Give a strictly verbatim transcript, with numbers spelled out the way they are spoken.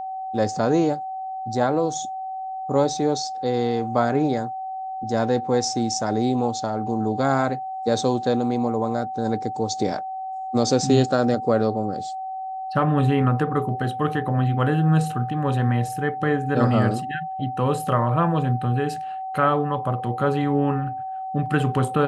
la estadía. Ya los precios eh, varían, ya después si salimos a algún lugar, ya eso ustedes lo mismo lo van a tener que costear. No sé si están de acuerdo con eso. Samu, sí, no te preocupes porque como es igual es nuestro último semestre pues de la Ajá. universidad y todos trabajamos, entonces cada uno apartó casi un, un presupuesto